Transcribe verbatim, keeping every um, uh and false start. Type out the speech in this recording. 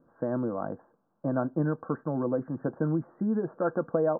family life and on interpersonal relationships. And we see this start to play out